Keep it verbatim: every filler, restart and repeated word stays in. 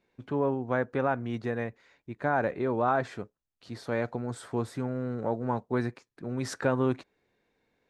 muito vai pela mídia, né? E cara, eu acho que isso aí é como se fosse um alguma coisa que um escândalo